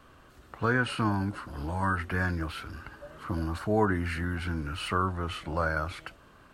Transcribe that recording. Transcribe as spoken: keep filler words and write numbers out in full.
Play a song from Lars Danielsson from the forties using the Service Last